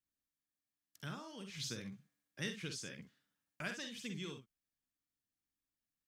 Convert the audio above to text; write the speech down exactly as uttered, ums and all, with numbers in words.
Oh, interesting. Interesting. That's an interesting view of